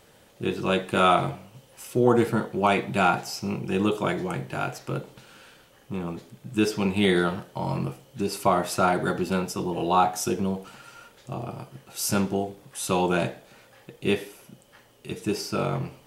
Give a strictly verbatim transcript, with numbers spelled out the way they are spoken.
There's like uh, four different white dots. And they look like white dots, but you know, this one here on the, this far side represents a little lock signal uh, symbol, so that if if this um,